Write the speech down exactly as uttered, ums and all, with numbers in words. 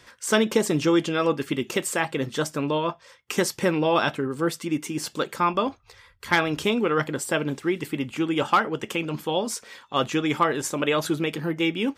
Sonny Kiss and Joey Janela defeated Kit Sackett and Justin Law. Kiss pinned Law after a reverse D D T split combo. Kylan King, with a record of seven and three, defeated Julia Hart with the Kingdom Falls. Uh, Julia Hart is somebody else who's making her debut.